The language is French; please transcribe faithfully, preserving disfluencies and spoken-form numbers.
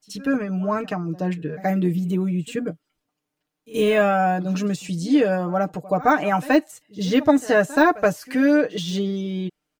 petit peu, mais moins qu'un montage de, quand même de vidéos YouTube. Et euh, donc, je me suis dit, euh, voilà, pourquoi pas. Et en fait, j'ai pensé à ça parce que j'ai...